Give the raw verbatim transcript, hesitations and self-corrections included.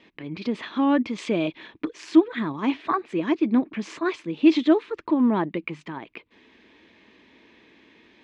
and it is hard to say, but somehow I fancy I did not precisely hit it off with Comrade Bickersdyke.